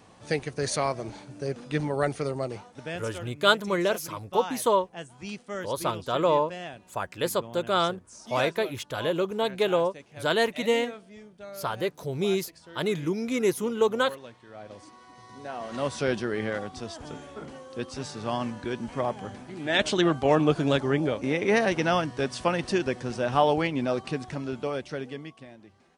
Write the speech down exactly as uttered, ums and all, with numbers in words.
think if they saw them. They'd give them a run for their money. Rajinikanth म्हणल्यार सामको पिसो. तो सांगतालो फाटल्या सप्तकांत हो एका इश्टाल्या लग्नाक गेलो जाल्यार कितें? सादे खोमीस आनी लुंगी न्हेसून लग्नाक. No, no surgery here. It's just, it's just is on good and proper. You naturally were born looking like Ringo. Yeah, yeah, you know, and it's funny too, because at Halloween, you know, the kids come to the door, they try to give me candy.